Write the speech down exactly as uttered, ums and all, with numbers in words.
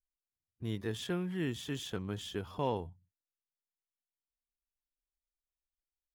你的生日是什么时候？